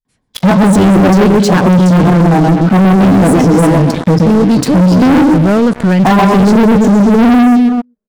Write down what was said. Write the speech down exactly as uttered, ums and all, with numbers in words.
Really challenging and we will be talking about the role of parental